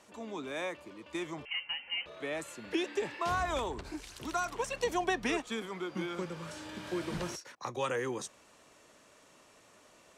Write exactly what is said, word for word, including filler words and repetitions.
Com o moleque, ele teve um péssimo. Peter! Miles! Cuidado! Você teve um bebê! Eu tive um bebê. Cuida mais, cuida mais. Agora eu as...